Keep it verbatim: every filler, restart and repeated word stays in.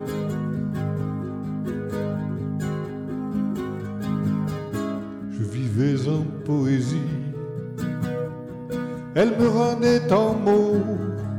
Je vivais en poésie, elle me rendait en mots